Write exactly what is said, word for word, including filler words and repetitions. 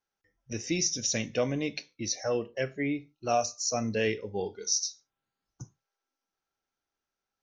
The feast of Saint Dominic is held every last Sunday of August.